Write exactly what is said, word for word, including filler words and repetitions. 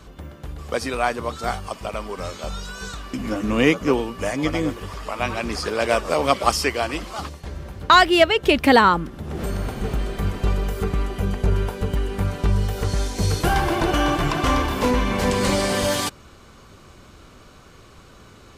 බැසිල් රාජපක්ෂ අත්අඩංගුවට ගත්තා. නොඑක් දැන් ඉතින් පටන් ගන්න ඉස්සෙල්ලා ගත්තා. ඔක පස්සේ ගනි. ආගියவை கேட்கலாம்.